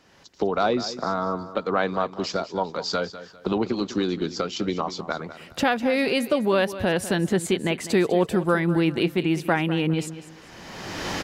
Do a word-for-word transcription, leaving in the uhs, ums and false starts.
four days, um, but the rain might push that longer. So, but the wicket looks really good, so it should be nice for batting. Trav, who is the worst person to sit next to or to room with if it is rainy and you...